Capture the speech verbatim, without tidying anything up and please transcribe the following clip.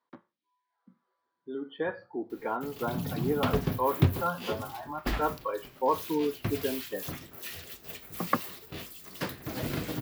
Lucescu begann seine Karriere als Torhüter in seiner Heimatstadt bei Sportul Studențeni.